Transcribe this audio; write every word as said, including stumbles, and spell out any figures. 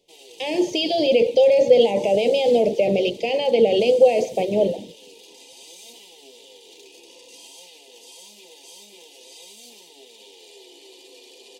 Han sido directores de la Academia Norteamericana de la Lengua Española.